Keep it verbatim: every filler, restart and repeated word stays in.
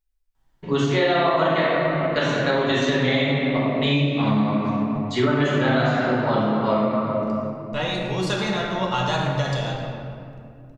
उसके अलावा और क्या कर सकता है वो जिससे मैं अपनी अ, जीवन में सुधार ला सकूं और और भाई हो सके ना तो आधा घंटा चला करो।